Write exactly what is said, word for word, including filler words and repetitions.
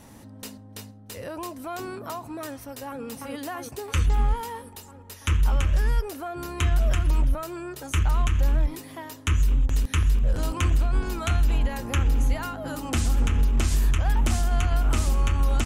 Irgendwann auch mal vergangen, vielleicht nicht jetzt, aber irgendwann, ja irgendwann ist auch dein Herz. Irgendwann mal wieder ganz, ja irgendwann.